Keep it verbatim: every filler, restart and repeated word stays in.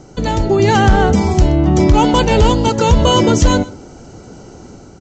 Nanguya, kombo nelonga kombo bosan.